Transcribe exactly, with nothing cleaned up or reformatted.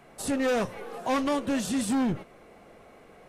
Seigneur, au nom de Jésus.